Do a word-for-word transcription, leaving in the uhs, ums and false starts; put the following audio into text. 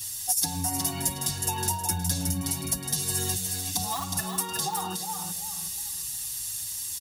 Walk, walk, walk.